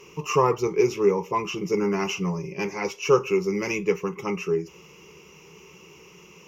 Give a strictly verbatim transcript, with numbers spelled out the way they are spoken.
All Tribes of Israel functions internationally and has churches in many different countries.